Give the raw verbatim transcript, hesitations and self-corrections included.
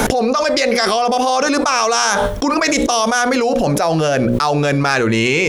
ผมต้องไปเปลี่ยนกับครปภด้วยหรือเปล่าล่ะคุณก็ไปติดต่อมาไม่รู้ผมจะเอาเงินเอาเงินมาเดี๋ยวนี้